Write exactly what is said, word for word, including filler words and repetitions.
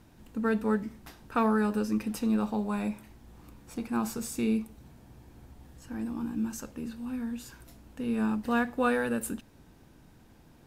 the breadboard power rail doesn't continue the whole way. So you can also see, sorry I don't want to mess up these wires, the uh, black wire, that's the